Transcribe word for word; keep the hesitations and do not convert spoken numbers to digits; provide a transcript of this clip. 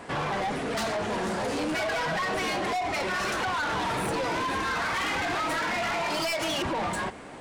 Inmediatamente Pepito apareció y le dijo: